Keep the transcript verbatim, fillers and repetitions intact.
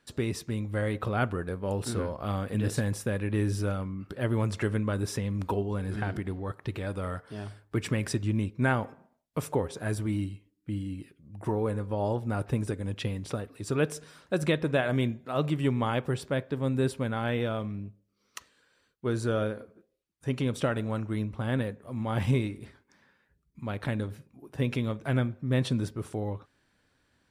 space being very collaborative also, mm-hmm. uh, in it the is. sense that it is, um, everyone's driven by the same goal and is mm-hmm. happy to work together, yeah. which makes it unique. Now, of course, as we, we grow and evolve, now things are going to change slightly. So let's, let's get to that. I mean, I'll give you my perspective on this. When I, um, was, uh, thinking of starting One Green Planet, my, my kind of thinking of, and I've mentioned this before,